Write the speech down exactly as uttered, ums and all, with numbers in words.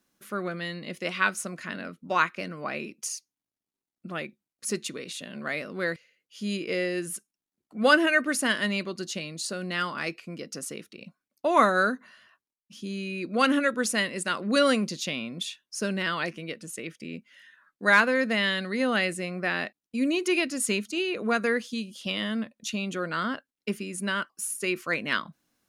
for women if they have some kind of black and white like situation, right? Where he is one hundred percent unable to change. So now I can get to safety. Or he one hundred percent is not willing to change. So now I can get to safety. Rather than realizing that you need to get to safety, whether he can change or not, if he's not safe right now.